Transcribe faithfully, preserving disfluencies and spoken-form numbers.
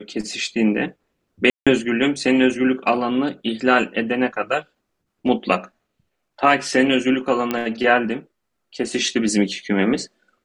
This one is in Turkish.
kesiştiğinde benim özgürlüğüm senin özgürlük alanını ihlal edene kadar mutlak. Ta ki senin özgürlük alanına geldim, kesişti bizim iki kümemiz.